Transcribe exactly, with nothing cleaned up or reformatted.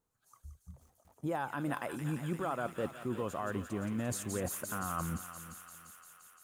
Yeah, I mean, I, you, you brought up that Google's already doing this with um,